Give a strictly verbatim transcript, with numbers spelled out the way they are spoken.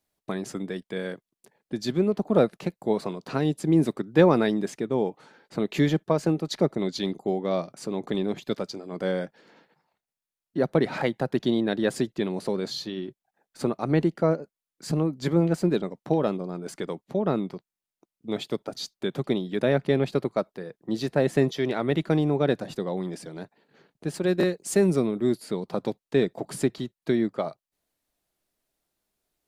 場に住んでいて、で、自分のところは結構その単一民族ではないんですけど、そのきゅうじゅっパーセント近くの人口がその国の人たちなので、やっぱり排他的になりやすいっていうのもそうですし、そのアメリカ、その自分が住んでるのがポーランドなんですけど、ポーランドの人たちって特にユダヤ系の人とかって二次大戦中にアメリカに逃れた人が多いんですよね。で、それで先祖のルーツをたどって国籍というか